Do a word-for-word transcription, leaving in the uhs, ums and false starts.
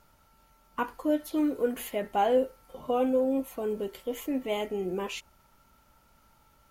Abkürzungen und Verballhornungen von Begriffen werden maschinell